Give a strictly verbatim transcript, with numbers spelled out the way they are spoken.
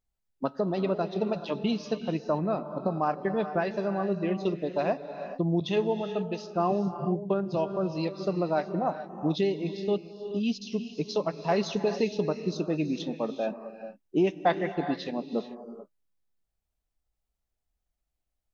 मतलब मैं ये बता चुका, मैं जब भी इससे खरीदता हूँ ना, मतलब मार्केट में प्राइस अगर मान लो डेढ़ सौ रुपए का है, तो मुझे वो मतलब डिस्काउंट कूपन ऑफर्स ये सब लगा के ना, मुझे एक सौ तीस एक सौ अट्ठाईस रुपए से एक सौ बत्तीस रुपए के बीच में पड़ता है एक पैकेट के पीछे मतलब।